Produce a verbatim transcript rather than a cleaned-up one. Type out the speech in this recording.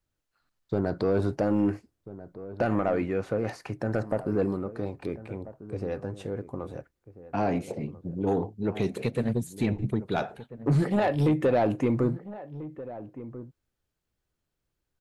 Suena todo eso tan, suena todo eso tan tan, maravilloso y es que hay tantas tan partes del mundo maravilloso y que, es que hay que, tantas que, partes que del sería mundo tan que, chévere que, que, conocer. que sería tan Ay, chévere sí. conocer. Lo, lo que hay Ay, que sí. tener es Lo, tiempo y lo que hay que plata. tener es tiempo. Literal, tiempo y Literal, tiempo y